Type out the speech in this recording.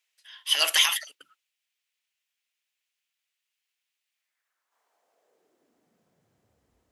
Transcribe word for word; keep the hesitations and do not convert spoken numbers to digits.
حضرت حفلة.